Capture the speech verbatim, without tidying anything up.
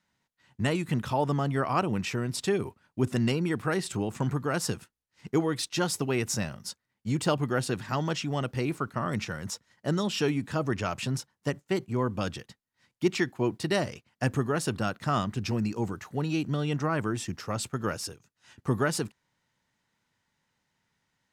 Now you can call them on your auto insurance too with the Name Your Price tool from Progressive. It works just the way it sounds. You tell Progressive how much you want to pay for car insurance, and they'll show you coverage options that fit your budget. Get your quote today at Progressive dot com to join the over twenty-eight million drivers who trust Progressive. Progressive.